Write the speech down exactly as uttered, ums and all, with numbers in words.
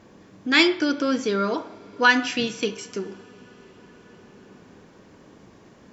nine two two zero one three six two.